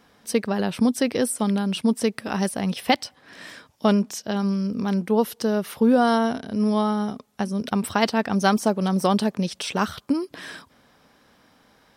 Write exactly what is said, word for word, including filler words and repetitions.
weil er schmutzig ist, sondern schmutzig heißt eigentlich fett. Und ähm, man durfte früher nur, also am Freitag, am Samstag und am Sonntag nicht schlachten.